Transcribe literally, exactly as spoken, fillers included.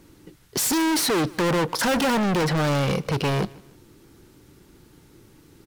쓰일 수 있도록 설계하는 게 저의 되게